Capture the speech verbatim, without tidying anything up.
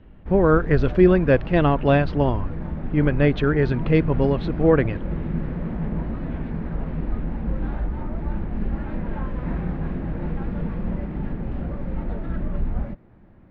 Horror is a feeling that cannot last long. Human nature isn't capable of supporting it.